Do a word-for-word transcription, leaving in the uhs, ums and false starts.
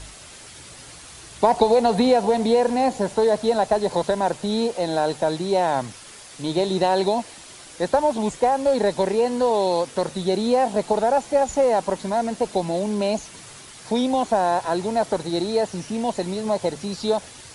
Paco, buenos días, buen viernes. Estoy aquí en la calle José Martí, en la alcaldía Miguel Hidalgo. Estamos buscando y recorriendo tortillerías. Recordarás que hace aproximadamente como un mes fuimos a algunas tortillerías, hicimos el mismo ejercicio